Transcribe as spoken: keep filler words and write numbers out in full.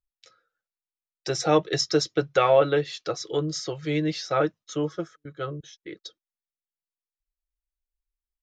Deshalb ist es bedauerlich, dass uns so wenig Zeit zur Verfügung steht.